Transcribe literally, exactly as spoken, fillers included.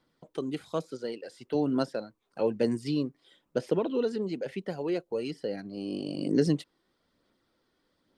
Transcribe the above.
تنظيف خاص زي الاسيتون مثلا او البنزين. بس برضه لازم يبقى فيه تهوية كويسة، يعني لازم